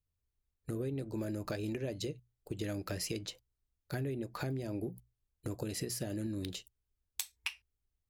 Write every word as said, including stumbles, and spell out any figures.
nooba oine kuguma nookahindura gye kugira ngu kasye gye, kandi oine kuhamya ngu nookoresa esaano nungi.